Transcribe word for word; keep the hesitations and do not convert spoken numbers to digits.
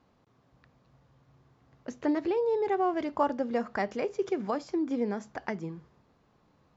установление мирового рекорда в легкой атлетике восемь девяносто один